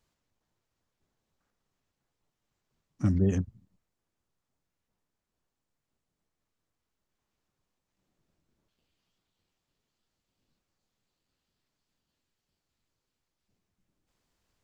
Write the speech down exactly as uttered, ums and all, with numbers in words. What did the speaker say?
Be-